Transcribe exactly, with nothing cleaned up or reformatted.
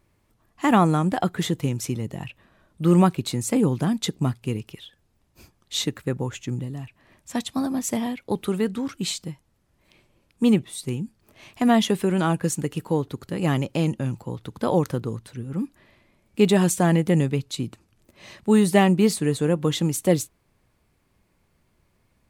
Her anlamda akışı temsil eder. Durmak içinse yoldan çıkmak gerekir. Şık ve boş cümleler. Saçmalama Seher, otur ve dur işte. Minibüsteyim. Hemen şoförün arkasındaki koltukta, yani en ön koltukta, ortada oturuyorum. Gece hastanede nöbetçiydim. Bu yüzden bir süre sonra başım ister istemez